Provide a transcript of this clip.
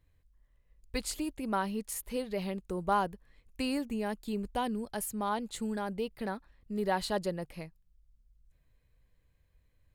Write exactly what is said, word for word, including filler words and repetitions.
ਪਿਛਲੀ ਤਿਮਾਹੀ 'ਚ ਸਥਿਰ ਰਹਿਣ ਤੋਂ ਬਾਅਦ ਤੇਲ ਦੀਆਂ ਕੀਮਤਾਂ ਨੂੰ ਅਸਮਾਨ ਛੂਹਣਾ ਦੇਖਣਾ ਨਿਰਾਸ਼ਾਜਨਕ ਹੈ।